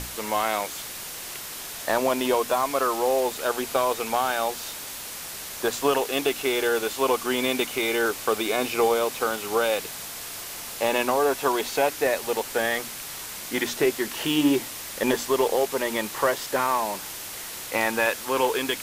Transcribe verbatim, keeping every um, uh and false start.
thousand miles. And when the odometer rolls every thousand miles, this little indicator, this little green indicator for the engine oil turns red. And in order to reset that little thing, you just take your key in this little opening and press down, and that little indicator